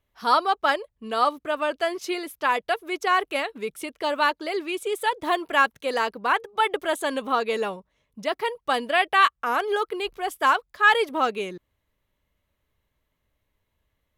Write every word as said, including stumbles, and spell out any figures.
हम अपन नव प्रवर्तनशील स्टार्टअप विचारकेँ विकसित करबाक लेल वीसीसँ धन प्राप्त कयलाक बाद बड्ड प्रसन्न भऽ गेलहुँ जखन पन्द्रहटा आन लोकनिक प्रस्ताव खारिज भऽ गेल।